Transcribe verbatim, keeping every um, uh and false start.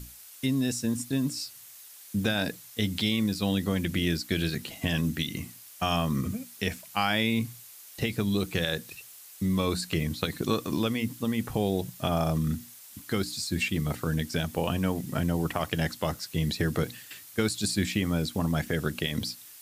in this instance that a game is only going to be as good as it can be. Um, mm-hmm. If I take a look at most games, like l- let me let me pull um, Ghost of Tsushima for an example. I know I know we're talking Xbox games here, but Ghost of Tsushima is one of my favorite games.